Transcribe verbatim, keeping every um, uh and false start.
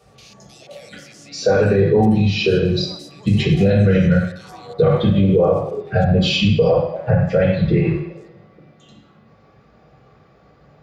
Saturday oldies shows feature Glenn Raymer, Doctor Doo-Wop, and Miss She-Bop, and Frankie Day.